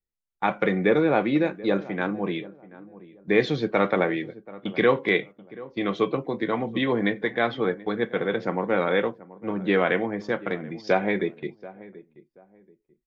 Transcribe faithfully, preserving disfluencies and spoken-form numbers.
aprender de la vida y al final morir. De eso se trata la vida. Y creo que si nosotros continuamos vivos en este caso, después de perder ese amor verdadero, nos llevaremos ese aprendizaje de que